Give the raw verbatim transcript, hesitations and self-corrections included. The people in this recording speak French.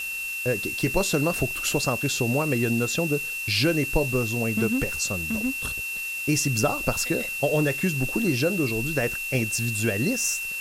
euh, qui n'est pas seulement « il faut que tout soit centré sur moi », mais il y a une notion de « je n'ai pas besoin de mm-hmm. personne d'autre mm-hmm. ». Et c'est bizarre parce qu'on on accuse beaucoup les jeunes d'aujourd'hui d'être individualistes,